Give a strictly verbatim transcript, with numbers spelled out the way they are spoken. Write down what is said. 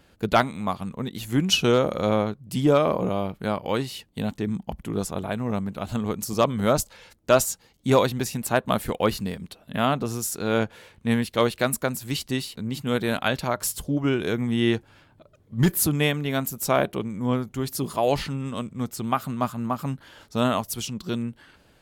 Gedanken machen. Und ich wünsche äh, dir oder ja euch, je nachdem, ob du das alleine oder mit anderen Leuten zusammenhörst, dass ihr euch ein bisschen Zeit mal für euch nehmt. Ja, das ist äh, nämlich, glaube ich, ganz, ganz wichtig, nicht nur den Alltagstrubel irgendwie mitzunehmen die ganze Zeit und nur durchzurauschen und nur zu machen, machen, machen, sondern auch zwischendrin